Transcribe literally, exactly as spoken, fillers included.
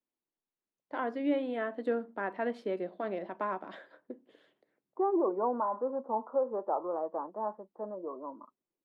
他儿子愿意啊，他就把他的鞋给换给他爸爸。这样有用吗？就是从科学角度来讲，这样是真的有用吗？